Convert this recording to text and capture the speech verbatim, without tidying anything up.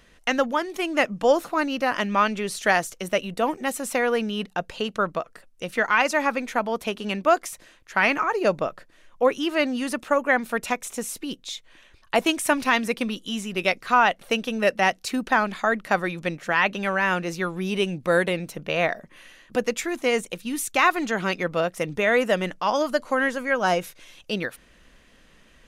And the one thing that both Juanita and Manju stressed is that you don't necessarily need a paper book. If your eyes are having trouble taking in books, try an audiobook, or even use a program for text-to-speech. I think sometimes it can be easy to get caught thinking that that two-pound hardcover you've been dragging around is your reading burden to bear. But the truth is, if you scavenger hunt your books and bury them in all of the corners of your life, in your